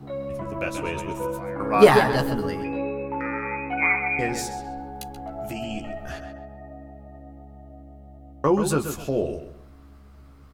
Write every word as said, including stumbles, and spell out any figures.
I think the best way is with the fire rod. Yeah, yeah, definitely. Is the Rose of Hole